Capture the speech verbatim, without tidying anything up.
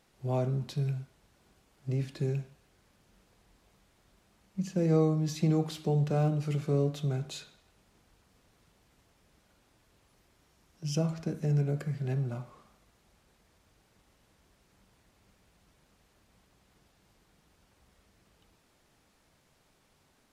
warmte, liefde. Iets dat jou misschien ook spontaan vervult met een zachte innerlijke glimlach.